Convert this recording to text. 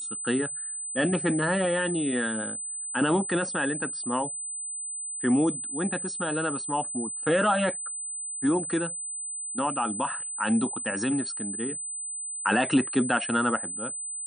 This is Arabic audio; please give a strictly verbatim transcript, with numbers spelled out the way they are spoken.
موسيقية، لأن في النهاية يعني آه، أنا ممكن أسمع اللي أنت بتسمعه في مود، وأنت تسمع اللي أنا بسمعه في مود. فإيه رأيك في يوم كده نقعد على البحر عندكم، تعزمني في اسكندرية على أكلة كبدة عشان أنا بحبها،